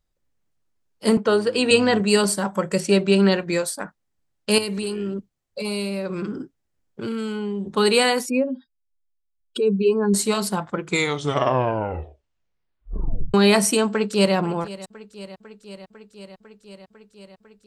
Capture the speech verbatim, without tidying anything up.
Entonces, y bien nerviosa, porque sí es bien nerviosa. Es bien, eh, mm, podría decir que es bien ansiosa, porque, o sea, como ella siempre quiere amor.